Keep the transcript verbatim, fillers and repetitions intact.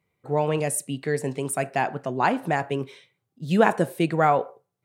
growing as speakers and things like that with the life mapping, you have to figure out